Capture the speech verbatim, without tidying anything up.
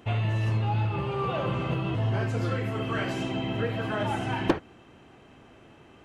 That's a three for Chris. Three for Chris.